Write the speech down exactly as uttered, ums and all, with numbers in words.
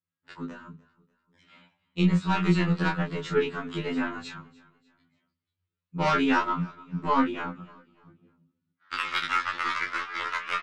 खुदा इन स्वर विजन उत्तराखंड छोड़ी कम किले जाना छा बॉडी आवा बॉडी आवा